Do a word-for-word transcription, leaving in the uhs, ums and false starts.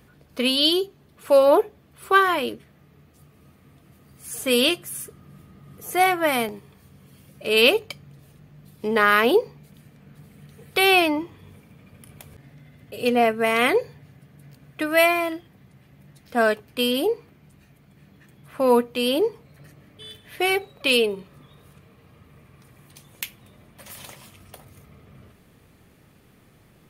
three, four, five, six, seven, eight, nine, ten, eleven, twelve, thirteen, fourteen, fifteen.